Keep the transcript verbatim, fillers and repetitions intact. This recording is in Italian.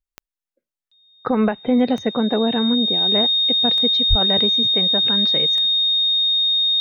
Combatté nella seconda guerra mondiale e partecipò alla resistenza francese.